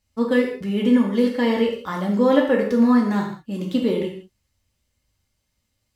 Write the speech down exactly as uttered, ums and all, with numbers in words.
അവകൾ വീടിനുള്ളിൽ കയറി അലങ്കോലപ്പെടുത്തുമോ എന്നാ എനിക്ക് പേടി.